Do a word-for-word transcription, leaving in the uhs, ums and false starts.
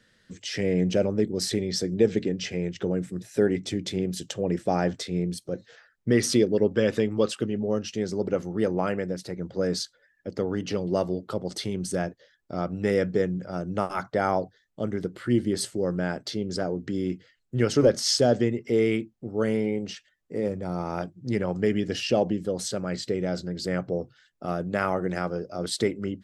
change. I don't think we'll see any significant change going from thirty-two teams to twenty-five teams, but may see a little bit. I think what's going to be more interesting is a little bit of realignment that's taking place at the regional level. A couple teams that uh, may have been uh, knocked out under the previous format, teams that would be, you know, sort of that seven, eight range in, uh, you know, maybe the Shelbyville semi-state as an example, uh, now are going to have a, a state meet